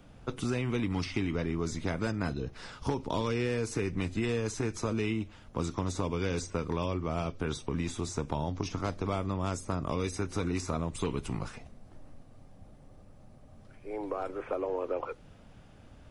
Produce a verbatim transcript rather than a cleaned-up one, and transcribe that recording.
تو زمین ولی مشکلی برای بازی کردن نداره. خب آقای سید مهدی سی و هشت ساله‌ای بازیکن سابق استقلال و پرسپولیس و سپاهان پشت خط برنامه هستن. آقای سی و هشت ساله‌ای سلام، صبحتون بخیر. این بعد سلام آدم خد.